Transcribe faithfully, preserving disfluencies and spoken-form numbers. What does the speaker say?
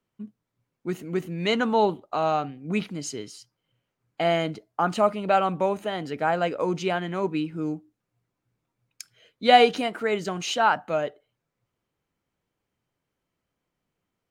with with minimal um, weaknesses. And I'm talking about on both ends. A guy like O G Anunoby who, yeah, he can't create his own shot, but